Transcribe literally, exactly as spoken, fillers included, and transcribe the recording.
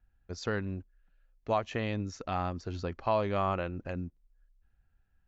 with certain blockchains, um, such as like Polygon and, and